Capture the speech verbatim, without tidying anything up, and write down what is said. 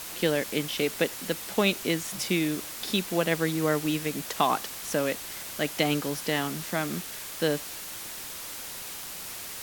in shape, but the point is to keep whatever you are weaving taut, so it like dangles down from the